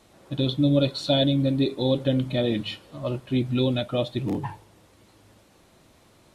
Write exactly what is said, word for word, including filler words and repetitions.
It was no more exciting than the overturned carriage, or a tree blown across the road.